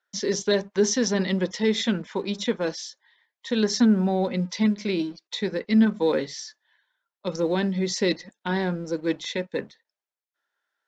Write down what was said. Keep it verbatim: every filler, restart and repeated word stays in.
is that this is an invitation for each of us to listen more intently to the inner voice of the one who said, I am the Good Shepherd.